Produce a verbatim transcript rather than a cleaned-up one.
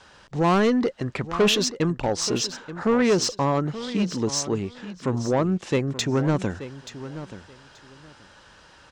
Blind and capricious impulses hurry us on heedlessly from one thing to another.